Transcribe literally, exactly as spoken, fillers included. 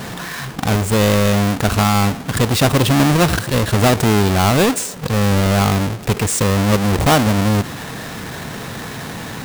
אז ככה, אחרי תשעה חודשים במזרח, חזרתי לארץ, היה טקס מאוד מיוחד,